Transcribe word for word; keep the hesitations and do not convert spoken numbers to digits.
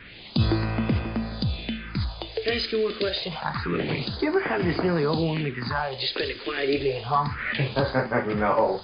Can I ask you one question? Absolutely. Do you ever have this nearly overwhelming desire to just spend a quiet evening at home? No.